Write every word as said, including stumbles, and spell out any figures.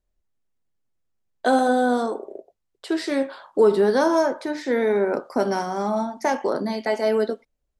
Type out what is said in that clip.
呃，就是我觉得就是可能在国内大家因为都